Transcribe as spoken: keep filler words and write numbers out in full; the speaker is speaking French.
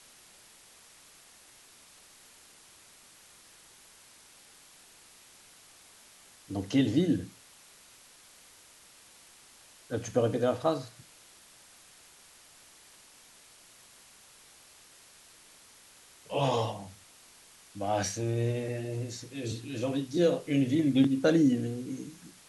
Dans quelle ville? Heu, tu peux répéter la phrase? Oh! Bah, c'est c'est j'ai j'ai envie de dire une ville de l'Italie, mais